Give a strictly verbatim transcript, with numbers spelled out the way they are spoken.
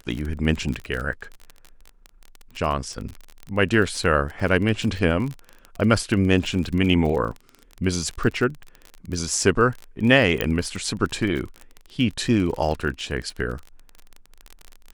that you had mentioned Garrick. Johnson. My dear sir, had I mentioned him, I must have mentioned many more. Missus Pritchard, Missus Cibber, nay, and Mister Cibber too. He too altered Shakespeare.